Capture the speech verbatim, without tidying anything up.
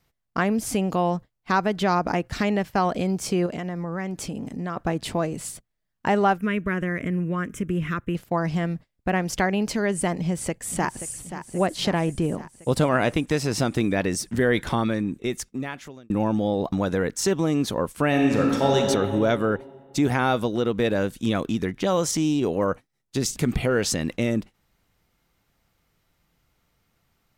I'm single, have a job I kind of fell into, and am renting, not by choice. I love my brother and want to be happy for him, but I'm starting to resent his success. success. What should I do? Well, Tomer, I think this is something that is very common. It's natural and normal, whether it's siblings or friends or colleagues or whoever, to have a little bit of, you know, either jealousy or just comparison. And